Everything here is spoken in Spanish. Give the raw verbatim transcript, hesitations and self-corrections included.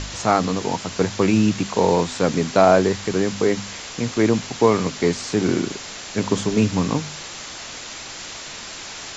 pasando, ¿no? Como factores políticos, ambientales, que también pueden influir un poco en lo que es el, el consumismo, ¿no?